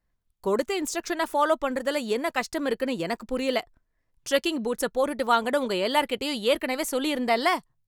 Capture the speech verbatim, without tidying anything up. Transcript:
கொடுத்த இன்ஸ்ட்ரக்ஷன ஃபாலோ பண்றதுல என்ன கஷ்டம் இருக்குன்னு எனக்கு புரியல. ட்ரெக்கிங் பூட்ஸ போட்டுட்டு வாங்கன்னு உங்க எல்லார்கிட்டயும் ஏற்கனவே சொல்லியிருந்தேன்ல.